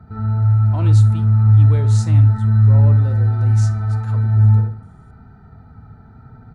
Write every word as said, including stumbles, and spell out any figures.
On his feet, he wears sandals with broad leather lacings covered with gold.